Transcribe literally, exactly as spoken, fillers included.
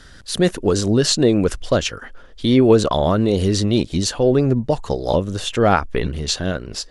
Smith was listening with pleasure. He was on his knees, holding the buckle of the strap in his hands.